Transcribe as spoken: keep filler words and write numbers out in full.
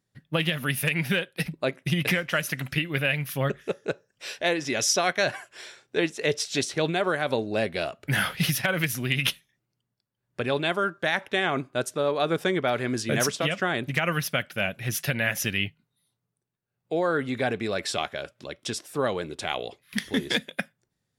Like everything that like he tries to compete with Aang for. And is yeah, Sokka, there's, it's just, he'll never have a leg up. No, he's out of his league. But he'll never back down. That's the other thing about him, is he That's, never stops yep, trying. You got to respect that, his tenacity. Or you got to be like Sokka, like just throw in the towel, please.